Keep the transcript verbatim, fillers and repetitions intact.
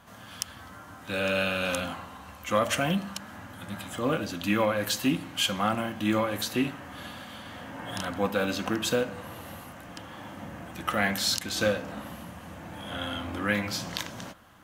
the drivetrain, I think you call it, is a D R X T, Shimano D R X T, and I bought that as a grip set. The cranks, cassette, um, the rings,